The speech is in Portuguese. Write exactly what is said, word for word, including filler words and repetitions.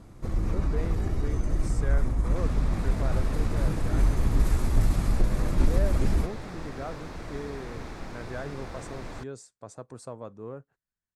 Tudo bem, tudo bem, tudo certo. Tô, tô me preparando pra viajar. É, é muito me ligado, porque na viagem eu vou passar uns dias, passar por Salvador.